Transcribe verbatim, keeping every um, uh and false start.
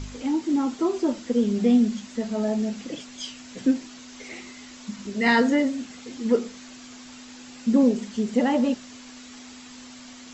É um final tão surpreendente que você fala, não acredito. Às vezes, busque, você vai ver